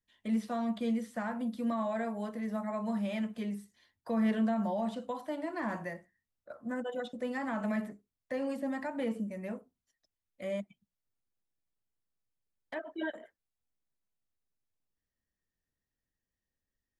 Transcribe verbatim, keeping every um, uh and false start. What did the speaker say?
Eles falam que eles sabem que uma hora ou outra eles vão acabar morrendo, porque eles correram da morte. Eu posso estar enganada. Na verdade, eu acho que eu estou enganada, mas tenho isso na minha cabeça, entendeu? É, é porque